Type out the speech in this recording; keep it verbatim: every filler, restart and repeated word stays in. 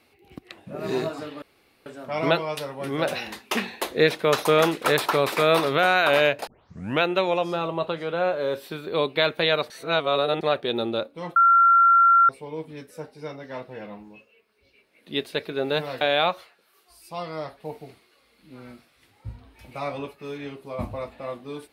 Eşq olsun, eşq olsun və e, məndə olan məlumata görə e, siz o qəlpə yarası əvvələn sniperlə də dörd olub, yeddi səkkiz dəndə qəlpə yaram var. yeddi səkkiz dəndə ayaq? Sağ ayaq topuq dağılıbdır, yığıqlar aparatlardır.